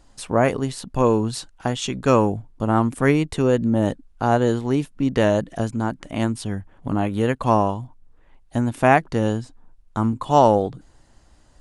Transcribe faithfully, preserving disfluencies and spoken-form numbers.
rightly suppose I should go, but I'm free to admit I'd as lief be dead as not to answer when I get a call, and the fact is, I'm called.